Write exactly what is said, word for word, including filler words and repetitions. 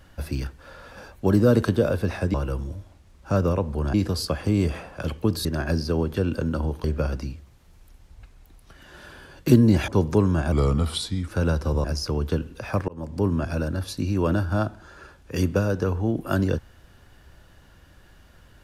فيه. ولذلك جاء في الحديث قالوا هذا ربنا الحديث الصحيح القدسي عز وجل أنه عبادي إني حرمت الظلم على نفسي فلا تظلم. عز وجل حرم الظلم على نفسه ونهى عباده أن